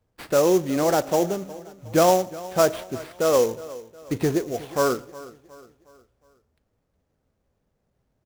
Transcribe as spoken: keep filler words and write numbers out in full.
stove, you know what I told them? Don't touch the stove because it will hurt.